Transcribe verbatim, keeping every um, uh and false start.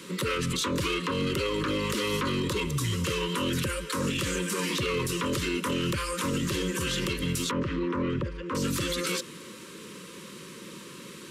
Cash for some red light out, out, out, out. Club coming down like that. Partying girls out in the midnight. Out, going crazy, nothing doesn't feel right. Nothing doesn't feel right.